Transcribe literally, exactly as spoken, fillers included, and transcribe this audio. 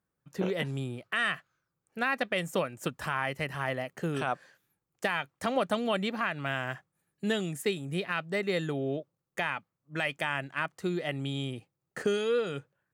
To You and Me อ่ะน่าจะเป็นส่วนสุดท้ายท้ายๆและคือจากทั้งหมดทั้งมวลที่ผ่านมาหนึ่งสิ่งที่อัพได้เรียนรู้กับรายการ Up To You and Me คือ